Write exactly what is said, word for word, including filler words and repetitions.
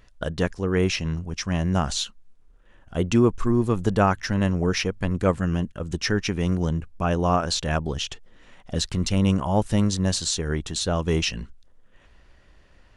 a declaration which ran thus: I do approve of the doctrine and worship and government of the Church of England by law established, as containing all things necessary to salvation.